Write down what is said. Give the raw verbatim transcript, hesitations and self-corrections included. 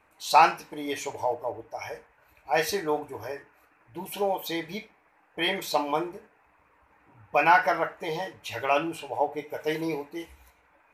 शांत प्रिय स्वभाव का होता है। ऐसे लोग जो है दूसरों से भी प्रेम संबंध बना कर रखते हैं, झगड़ालू स्वभाव के कतई नहीं होते।